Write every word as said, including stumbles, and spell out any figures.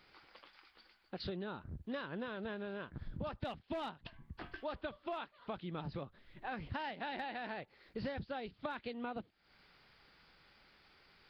Actually, nah. Nah, nah, nah, nah, nah. What the fuck? What the fuck? Fuck you, Maxwell. Uh, hey, hey, hey, hey, hey. This episode fucking mother...